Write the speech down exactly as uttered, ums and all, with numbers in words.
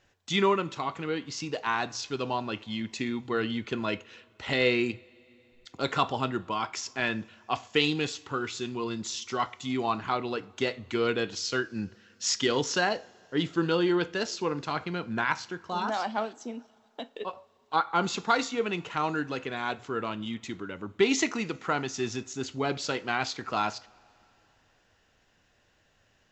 Do you know what I'm talking about? You see the ads for them on like YouTube where you can like pay a couple hundred bucks and a famous person will instruct you on how to like get good at a certain skill set. Are you familiar with this? What I'm talking about? Masterclass? No, I haven't seen that. uh, I, I'm surprised you haven't encountered like an ad for it on YouTube or whatever. Basically, the premise is it's this website Masterclass.